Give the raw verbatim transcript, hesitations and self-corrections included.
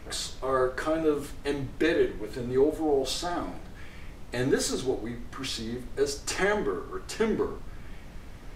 are kind of embedded within the overall sound. And this is what we perceive as timbre or timbre.